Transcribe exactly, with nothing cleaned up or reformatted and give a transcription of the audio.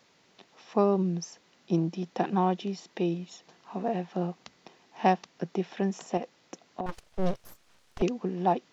firms in the technology space however have A different set of threats they would like